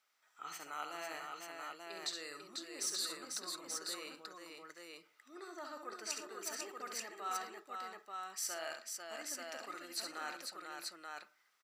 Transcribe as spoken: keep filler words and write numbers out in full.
அதனால என்று மூணாவதாக கொடுத்த ஸ்லிப்பில் சரியா போட்டேனப்பா போட்டேனப்பா சார் சார் சார் குரலில் சொன்னார் சொன்னார் சொன்னார்